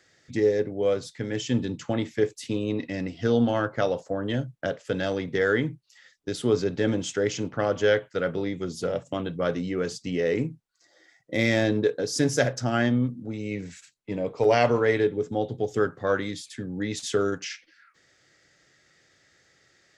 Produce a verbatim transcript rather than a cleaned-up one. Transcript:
Did was commissioned in twenty fifteen in Hillmar, California at Finelli Dairy. This was a demonstration project that I believe was uh, funded by the U S D A. And uh, since that time, we've you know, collaborated with multiple third parties to research